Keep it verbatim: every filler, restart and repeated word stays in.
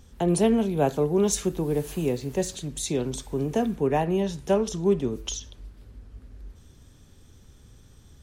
Ens han arribat algunes fotografies i descripcions contemporànies dels golluts.